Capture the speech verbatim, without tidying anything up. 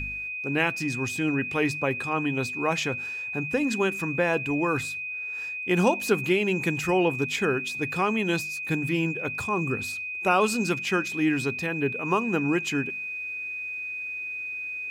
The Nazis were soon replaced by Communist Russia, and things went from bad to worse. In hopes of gaining control of the church, the Communists convened a congress. Thousands of church leaders attended, among them Richard